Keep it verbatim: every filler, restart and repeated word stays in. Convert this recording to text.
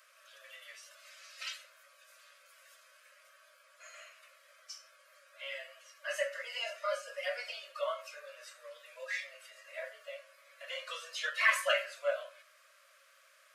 Keep it in yourself. And I said, breathing is a process of everything you've gone through in this world, emotionally, physically, everything. And then it goes into your past life as well.